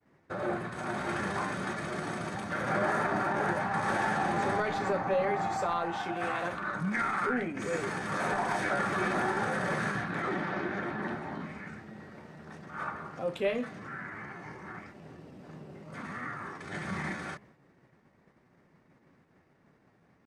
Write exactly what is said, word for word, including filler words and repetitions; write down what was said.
Up there, as you saw, was shooting at him. Nice. Ooh, okay.